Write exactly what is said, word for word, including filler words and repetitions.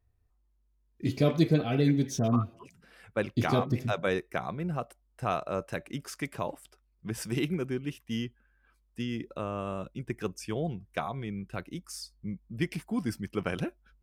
Ich glaube, die können alle irgendwie zusammen. Weil ich Garmin, glaub, äh, weil Garmin hat Ta- äh, Tag X gekauft, weswegen natürlich die, die äh, Integration Garmin Tag X wirklich gut ist mittlerweile.